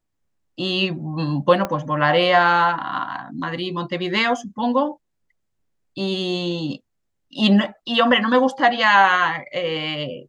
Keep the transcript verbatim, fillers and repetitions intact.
y bueno, pues volaré a Madrid, Montevideo, supongo, y, y, no, y hombre, no me gustaría eh,